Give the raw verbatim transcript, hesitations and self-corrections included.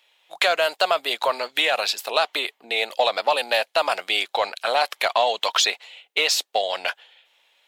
Kun käydään tämän viikon vierasista läpi, niin olemme valinneet tämän viikon lätkäautoksi Espoon